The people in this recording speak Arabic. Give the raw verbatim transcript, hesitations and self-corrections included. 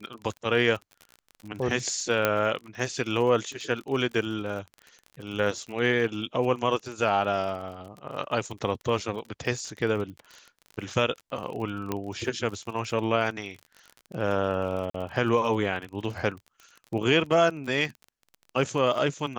البطاريه، من قول لي. حيث آه، من حيث اللي هو الشاشه الاوليد ال- ال- اسمه ايه ال- اول مره تنزل على آه، ايفون تلتاشر، بتحس كده بال- بالفرق. آه، وال- والشاشه بسم الله ما شاء الله يعني آه، حلوه قوي، يعني الوضوح حلو. وغير بقى ان ايه، ايفون ايفون